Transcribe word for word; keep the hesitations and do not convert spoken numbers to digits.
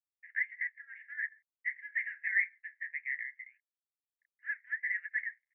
I just had so much fun. This was like a very specific energy. What was it? It was like a